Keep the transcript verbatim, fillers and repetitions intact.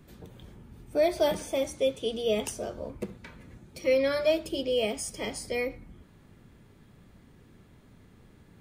First, let's test the T D S level. Turn on the T D S tester.